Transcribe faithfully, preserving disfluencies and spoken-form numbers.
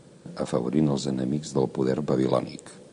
afavorint els enemics del poder babilònic.